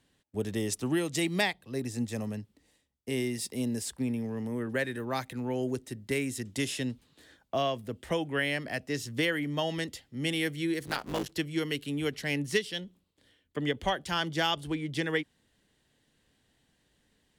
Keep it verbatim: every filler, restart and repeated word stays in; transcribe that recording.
what it is. The real J Mac, ladies and gentlemen, is in the screening room, and we're ready to rock and roll with today's edition of the program. At this very moment, many of you, if not most of you, are making your transition from your part-time jobs where you generate